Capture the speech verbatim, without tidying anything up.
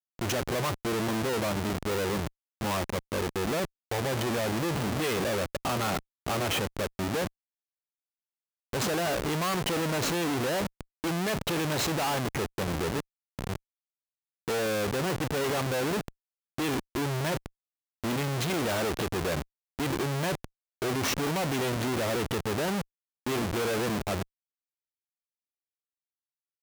kucaklamak durumunda olan bir görevin muhataplarıdırlar. Baba cilalli değil, evet, ana, ana şefkatiyle. Mesela imam kelimesi ile ümmet kelimesi de aynı köktendedir. Ee, demek ki peygamberlik bir ümmet bilinciyle hareket eden, bir ümmet oluşturma bilinciyle hareket eden bir görevin adı.